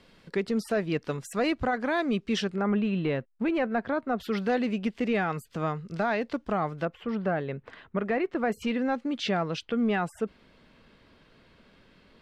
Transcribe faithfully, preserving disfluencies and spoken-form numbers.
к этим советам. В своей программе, пишет нам Лилия, вы неоднократно обсуждали вегетарианство. Да, это правда, обсуждали. Маргарита Васильевна отмечала, что мясо